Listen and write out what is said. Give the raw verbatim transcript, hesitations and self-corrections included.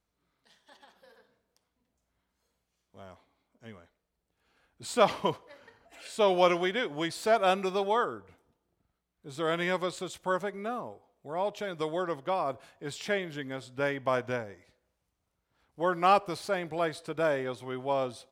Wow. Anyway. So, so what do we do? We sit under the Word. Is there any of us that's perfect? No. We're all changed. The Word of God is changing us day by day. We're not the same place today as we was